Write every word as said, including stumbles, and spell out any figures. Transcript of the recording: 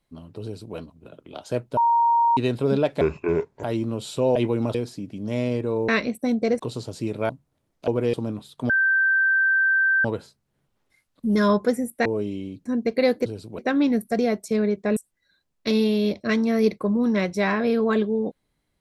¿no? Entonces, bueno, la, la acepta. Y dentro de la casa hay unos so, ahí voy más y dinero. Ah, está interesante. Cosas así raras. Sobre o menos. ¿Cómo, cómo ves? No, pues está y, bastante. Creo que entonces, bueno. También estaría chévere tal vez eh, añadir como una llave o algo